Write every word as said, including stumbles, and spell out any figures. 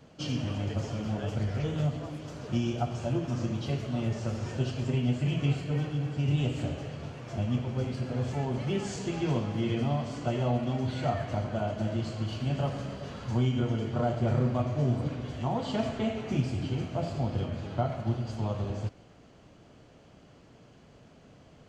напряжению и абсолютно замечательные с, с точки зрения зрительского интереса. Не побоюсь этого слова, весь стадион Верено стоял на ушах, когда на десять тысяч метров выигрывали братья Рыбаковы. Но вот сейчас пять тысяч, и посмотрим, как будет складываться.